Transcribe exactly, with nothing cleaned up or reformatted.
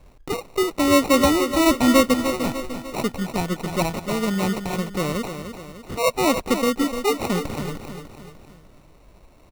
There is a large bed under the covers. She confided to Jasper when went out of doors. Perhaps the baby's head hurt her.